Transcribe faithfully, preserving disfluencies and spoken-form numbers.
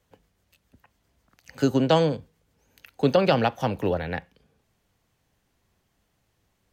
คือคุณต้องคุณต้องยอมรับความกลัวนั้นนะ